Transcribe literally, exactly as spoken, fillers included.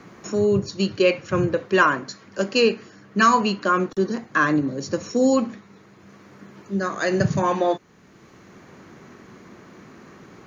foods we get from the plant. Okay, now we come to the animals. The food now in the form of